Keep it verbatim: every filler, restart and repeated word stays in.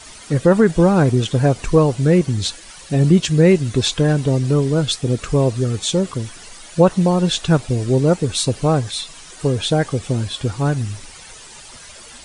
If every bride is to have twelve maidens, and each maiden to stand on no less than a twelve-yard circle, what modest temple will ever suffice for a sacrifice to Hymen?